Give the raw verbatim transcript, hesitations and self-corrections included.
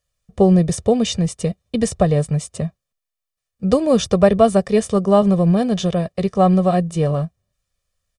полной беспомощности и бесполезности. Думаю, что борьба за кресло главного менеджера рекламного отдела